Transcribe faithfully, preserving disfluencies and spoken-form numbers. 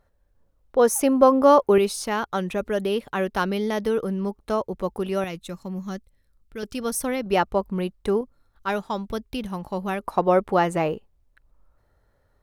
পশ্চিম বংগ, ওড়িশা, অন্ধ্ৰ প্ৰদেশ আৰু তামিলনাডুৰ উন্মুক্ত উপকূলীয় ৰাজ্যসমূহত প্ৰতি বছৰে ব্যাপক মৃত্যু আৰু সম্পত্তি ধ্বংস হোৱাৰ খবৰ পোৱা যায়।